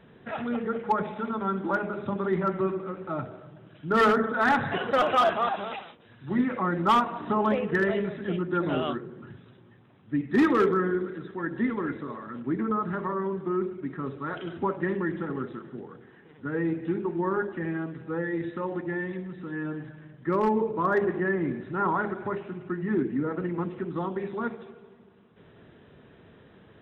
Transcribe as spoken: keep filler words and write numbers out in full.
Actually, a good question, and I'm glad that somebody had the uh, uh, nerve to ask it. We are not selling games in the demo room. The dealer room is where dealers are, and we do not have our own booth because that is what game retailers are for. They do the work, and they sell the games, and go buy the games. Now, I have a question for you. Do you have any Munchkin Zombies left?